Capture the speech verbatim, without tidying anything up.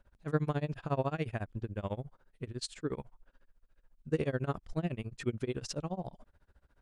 Never mind how I happen to know it is true. They are not planning to invade us at all.